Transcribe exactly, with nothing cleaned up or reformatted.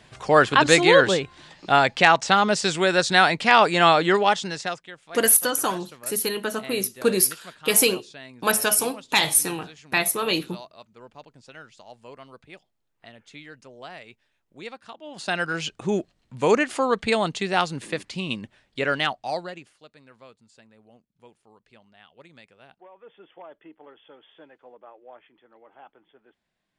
Of course, with Absolutely. the big ears. Uh, Cal Thomas is with us now. And Cal, you know, you're watching this healthcare fight. Por essa situação, vocês terem passado por isso, por isso. Que assim, uma situação péssima, péssima mesmo. And a two-year delay. We have a couple of senators who voted for repeal in two thousand fifteen, yet are now already flipping their votes and saying they won't vote for repeal now. What do you make of that? Well, this is why people are so cynical about Washington or what happens to this.